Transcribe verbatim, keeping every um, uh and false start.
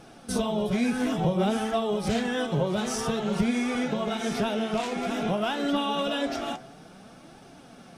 صاغي هو الرازق هو الصديق هو الخلاق هو المالك